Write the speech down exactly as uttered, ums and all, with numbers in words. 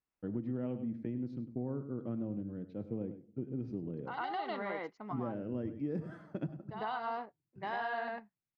Right, would you rather be famous and poor or unknown and rich? I feel like th- this is a layup. Unknown and rich. Come on. Yeah, like yeah. Duh. Duh.